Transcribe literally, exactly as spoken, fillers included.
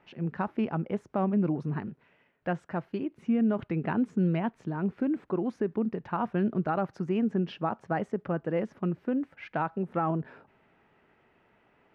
im Café am Essbaum in Rosenheim. Das Café zieren noch den ganzen März lang fünf große bunte Tafeln und darauf zu sehen sind schwarz-weiße Porträts von fünf starken Frauen.